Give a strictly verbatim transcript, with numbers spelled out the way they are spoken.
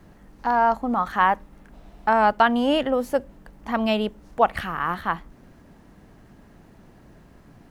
เอ่อคุณหมอคะเอ่อตอนนี้รู้สึกทำไงดีปวดขาค่ะ